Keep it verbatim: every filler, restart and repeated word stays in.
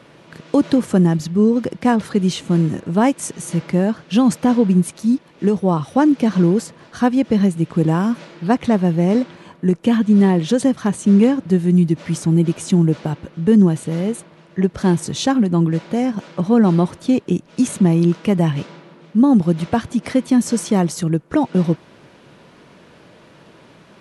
Otto von Habsbourg, Karl Friedrich von Weizsäcker, Jean Starobinski, le roi Juan Carlos, Javier Pérez de Cuellar, Václav Havel, le cardinal Joseph Ratzinger, devenu depuis son élection le pape Benoît seize, le prince Charles d'Angleterre, Roland Mortier et Ismaïl Kadare. Membre du Parti chrétien social sur le plan européen,